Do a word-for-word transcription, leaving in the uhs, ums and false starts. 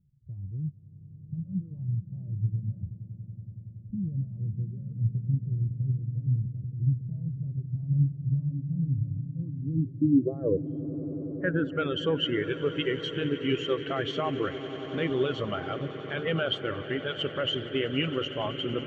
fibers, and underlying cause of M S. P M L is a rare and potentially fatal brain infection caused by the common John Cunningham, or J C virus. It has been associated with the extended use of tisombrine, natalizumab, and M S therapy that suppresses the immune response in the